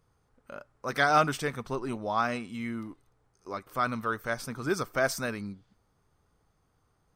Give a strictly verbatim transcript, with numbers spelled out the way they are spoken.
uh, like I understand completely why you like find him very fascinating, because it is a fascinating